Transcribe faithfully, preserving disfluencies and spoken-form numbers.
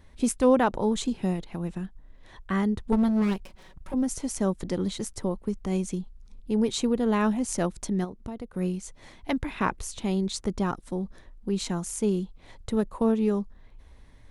She stored up all she heard, however, and, woman-like, promised herself a delicious talk with Daisy, in which she would allow herself to melt by degrees, and perhaps change the doubtful "we shall see" to a cordial